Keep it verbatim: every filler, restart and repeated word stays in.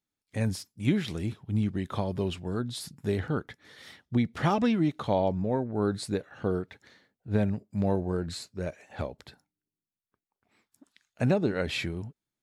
And usually when you recall those words, they hurt. We probably recall more words that hurt than more words that helped. Another issue